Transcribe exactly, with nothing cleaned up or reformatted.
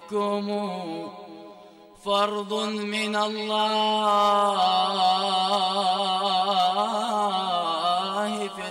فرض من الله في